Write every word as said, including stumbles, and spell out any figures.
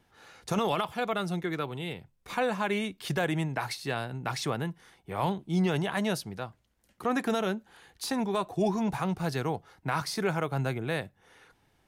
저는 워낙 활발한 성격이다 보니 팔할이 기다림인 낚시한, 낚시와는 영 인연이 아니었습니다. 그런데 그날은 친구가 고흥 방파제로 낚시를 하러 간다길래